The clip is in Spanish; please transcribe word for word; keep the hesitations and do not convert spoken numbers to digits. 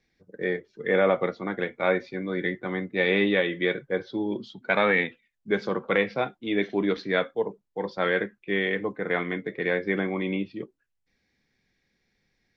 eh, era la persona que le estaba diciendo directamente a ella y ver, ver su, su cara de, de sorpresa y de curiosidad por, por saber qué es lo que realmente quería decirle en un inicio.